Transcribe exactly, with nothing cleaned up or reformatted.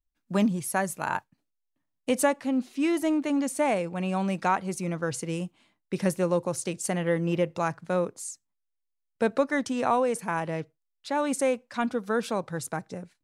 when he says that. It's a confusing thing to say when he only got his university because the local state senator needed Black votes. But Booker T always had a, shall we say, controversial perspective.